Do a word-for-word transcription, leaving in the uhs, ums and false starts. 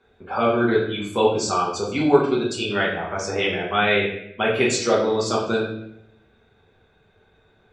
and however you focus on. So if you worked with a teen right now, if I say, hey man, my, my kid's struggling with something,